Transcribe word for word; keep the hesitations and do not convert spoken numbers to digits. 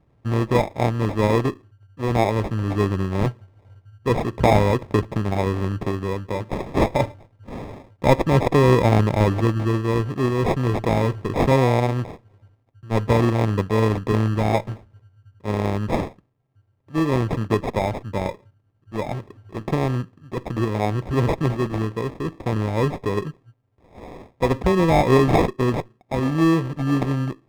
and they got on the road. We're not listening to Zig anymore. Just a car like fifteen hours into the but that's my story on our Zig Zig listeners, guys, for so long. My buddy wanted to blow his brains out, and we're doing some good stuff, but yeah, I can't get to do it on if you listen to Zig Zig for twenty hours straight. But the point of that is, is are you using